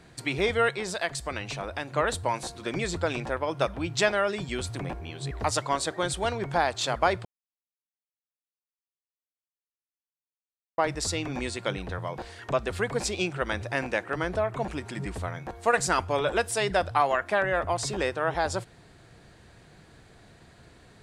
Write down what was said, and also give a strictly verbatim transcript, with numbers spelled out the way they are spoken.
Its behavior is exponential and corresponds to the musical interval that we generally use to make music. As a consequence, when we patch a bipolar by the same musical interval, but the frequency increment and decrement are completely different. For example, let's say that our carrier oscillator has a